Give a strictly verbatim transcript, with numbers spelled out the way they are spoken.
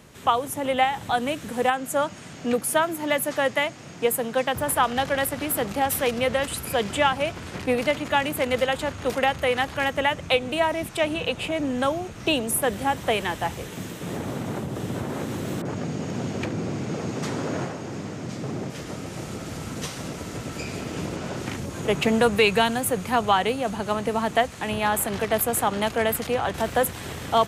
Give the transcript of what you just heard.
पाऊस झालेला आहे, अनेक घरांचं नुकसान झाल्याचं कळतंय। या संकटाचा सामना करण्यासाठी सध्या सैन्यदल सज्ज आहे। विविध ठिकाणी सैन्यदलाच्या तुकड्या तैनात करण्यात आल्यात। एनडीआरएफच्याही एकशे नऊ टीम सध्या तैनात आहेत। प्रचंड वेगानं सध्या वारे या भागामध्ये वाहतात आणि या संकटाचा सामना करण्यासाठी अर्थातच